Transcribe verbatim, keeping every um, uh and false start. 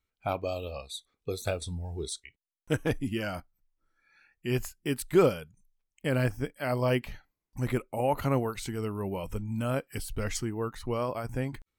How about us? Let's have some more whiskey. Yeah. It's it's good. And I think I like like it all kind of works together real well. The nut especially works well, I think.